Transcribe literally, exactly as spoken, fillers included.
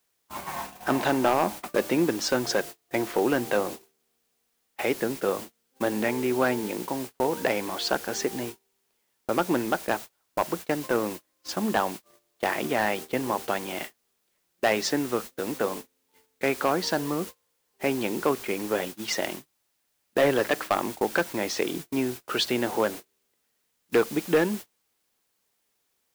Âm thanh đó là tiếng bình sơn xịt đang phủ lên tường. Hãy tưởng tượng mình đang đi qua những con phố đầy màu sắc ở Sydney, và mắt mình bắt gặp một bức tranh tường sống động trải dài trên một tòa nhà, đầy sinh vật tưởng tượng, cây cối xanh mướt hay những câu chuyện về di sản. Đây là tác phẩm của các nghệ sĩ như Christina Huynh, được biết đến